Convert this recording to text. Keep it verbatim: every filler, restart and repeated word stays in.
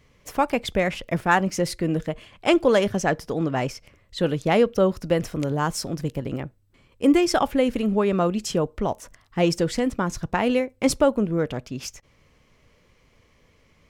vakexperts, ervaringsdeskundigen en collega's uit het onderwijs, zodat jij op de hoogte bent van de laatste ontwikkelingen. In deze aflevering hoor je Mauricio Plat. Hij is docent maatschappijleer en spoken word artiest.